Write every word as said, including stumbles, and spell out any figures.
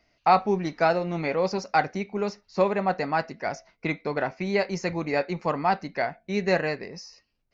Ha publicado numerosos artículos sobre matemáticas, criptografía y seguridad informática y de redes.